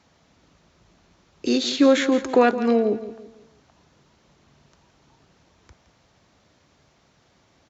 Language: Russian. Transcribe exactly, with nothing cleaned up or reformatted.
Еще шутку одну.